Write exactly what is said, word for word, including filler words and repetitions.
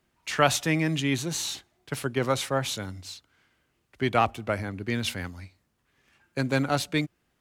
trusting in Jesus to forgive us for our sins, to be adopted by him, to be in his family, and then us being